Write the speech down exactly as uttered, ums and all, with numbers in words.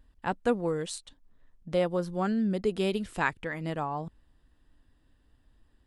At the worst, there was one mitigating factor in it all.